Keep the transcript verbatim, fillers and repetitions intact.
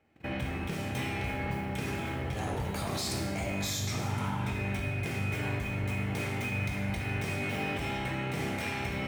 That will cost extra.